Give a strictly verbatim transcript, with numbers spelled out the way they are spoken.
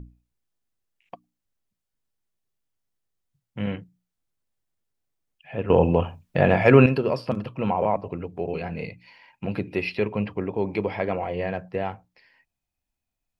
امم. حلو والله، يعني حلو ان انتوا اصلا بتاكلوا مع بعض كلكم يعني. ممكن تشتركوا انتوا كلكم وتجيبوا حاجه معينه بتاع.